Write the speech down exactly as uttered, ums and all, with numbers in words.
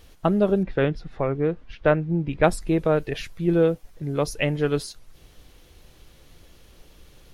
Anderen Quellen zufolge standen die Gastgeber der Spiele in Los Angeles